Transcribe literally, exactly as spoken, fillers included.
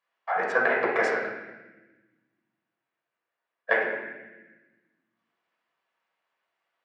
الإنسان بيحب الكسل. أجي